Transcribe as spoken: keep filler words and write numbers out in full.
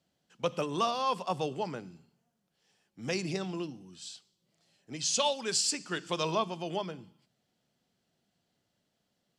But the love of a woman made him lose. And he sold his secret for the love of a woman.